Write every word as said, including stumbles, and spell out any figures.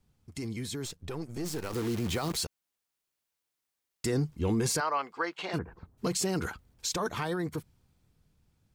LinkedIn users don't visit other leading job sites. LinkedIn, you'll miss out on great candidates like Sandra. Start hiring for